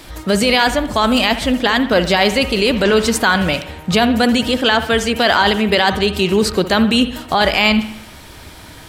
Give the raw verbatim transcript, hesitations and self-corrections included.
वज़ीर-ए-आज़म कौमी action plan पर जायजे के लिए बलोचिस्तान में जंग बंदी की खिलाफ वर्जी पर आलमी बिरादरी की रूस को तंबीह और एन